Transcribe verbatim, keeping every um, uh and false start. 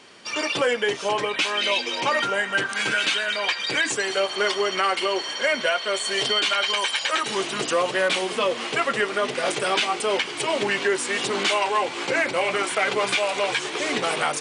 To the plane they call Inferno, how the plane make me Inferno. They say the flip would not glow, and that the sea could not glow. Or the push too strong and move slow, never giving up, that's the motto. So we can see tomorrow, and all the cyber follow. He might not